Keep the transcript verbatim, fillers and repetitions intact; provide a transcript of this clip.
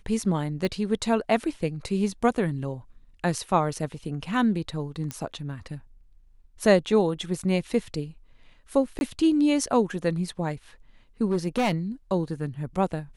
his mind that he would tell everything to his brother-in-law, as far as everything can be told in such a matter. Sir George was near fifty, full fifteen years older than his wife, who was again older than her brother.